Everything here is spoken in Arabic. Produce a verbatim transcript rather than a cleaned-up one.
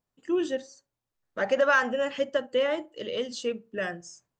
كلوجرز. بعد كده بقى عندنا الحتة بتاعت ال L shape plants.